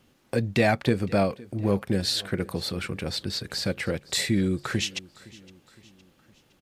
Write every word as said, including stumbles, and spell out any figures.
adaptive about wokeness, critical social justice, et cetera, to Christian